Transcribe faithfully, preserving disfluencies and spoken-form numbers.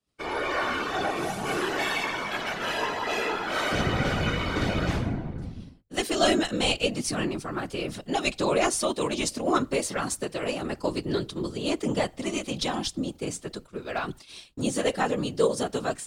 Dhe fillojmë me edicionin informativ. Në Victoria sot u regjistruan pesë raste të reja me covid nëntëmbëdhjetë nga tridhjetë e gjashtë mijë teste të kryera. njëzet e katër mijë doza të vaksinë